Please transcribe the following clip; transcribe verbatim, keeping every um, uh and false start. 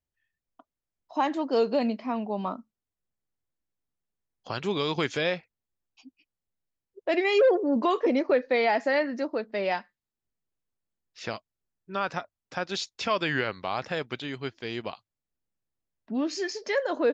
《还珠格格》你看过吗？《还珠格格》会飞？那里面有武功，肯定会飞呀，小燕子就会飞呀。小，那它它这是跳得远吧？它也不至于会飞吧？不是，是真的会